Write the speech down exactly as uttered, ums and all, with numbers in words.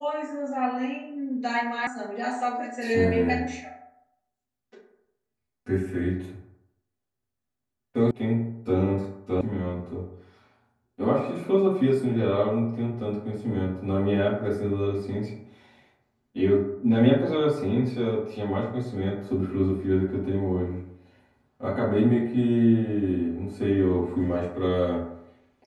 coisas além da animação. Já Sócrates ele é meio pé no Sim, chão. perfeito. Então, eu tenho tanto, tanto conhecimento. Eu acho que de filosofia, assim, em geral, eu não tenho tanto conhecimento. Na minha época, assim, da adolescência, eu, na minha época da adolescência, eu tinha mais conhecimento sobre filosofia do que eu tenho hoje. Eu acabei meio que, não sei, eu fui mais para